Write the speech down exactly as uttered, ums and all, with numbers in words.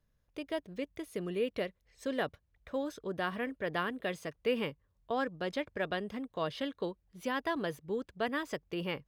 व्यक्तिगत वित्त सिमुलेटर सुलभ, ठोस उदाहरण प्रदान कर सकते हैं और बजट प्रबंधन कौशल को ज़्यादा मजबूत बना सकते हैं।